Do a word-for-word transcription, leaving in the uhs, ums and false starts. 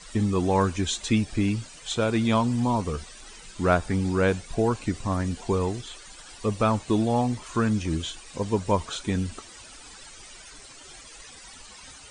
In the largest teepee sat a young mother, wrapping red porcupine quills about the long fringes of a buckskin